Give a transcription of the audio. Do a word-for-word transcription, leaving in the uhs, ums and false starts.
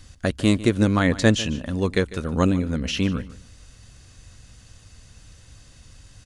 I can't give them my attention and look after the running of the machinery.